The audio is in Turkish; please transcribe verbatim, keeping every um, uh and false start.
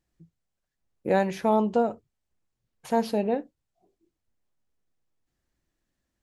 Yani şu anda sen söyle.